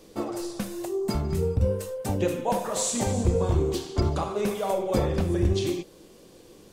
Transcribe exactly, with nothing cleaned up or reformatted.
Democracy movement coming your way, Fiji.